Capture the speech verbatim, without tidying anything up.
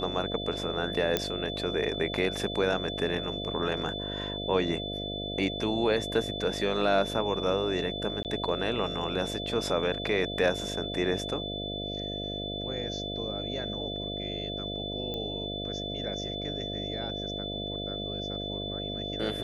marca personal ya es un hecho de, de que él se pueda meter en un problema. Oye, ¿y tú esta situación la has abordado directamente con él o no? ¿Le has hecho saber que te hace sentir esto? Pues todavía no, porque tampoco, pues mira, si es que desde ya se está comportando de esa forma, imagínate.